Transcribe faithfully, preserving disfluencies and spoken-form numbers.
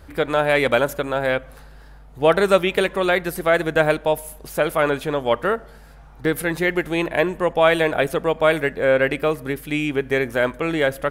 करना है या बैलेंस करना है। Water is a weak electrolyte justified with the help of self ionization of water. Differentiate between N propyl and isopropyl radicals briefly with their example या